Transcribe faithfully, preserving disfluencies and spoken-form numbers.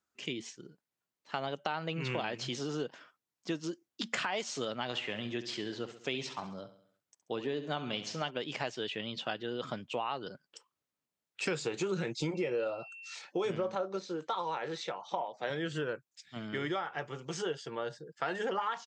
case， 它那个单拎出来其实是、嗯、就是一开始的那个旋律就其实是非常的，我觉得那每次那个一开始的旋律出来就是很抓人。确实就是很经典的，我也不知道他这个是大号还是小号，嗯、反正就是有一段、嗯、哎不是不是什么，反正就是拉